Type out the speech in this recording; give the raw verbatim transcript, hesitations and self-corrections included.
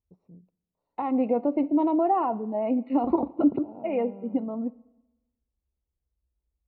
assim? Ah, amiga, eu tô sempre com meu namorado, né? Então, não sei, assim, Ah, eu não me...